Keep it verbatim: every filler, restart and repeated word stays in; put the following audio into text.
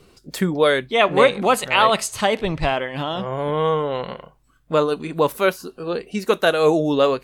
two-word Yeah, name, what's right? Alex's typing pattern, huh? Oh. Well, well, first, he's got that O lowercase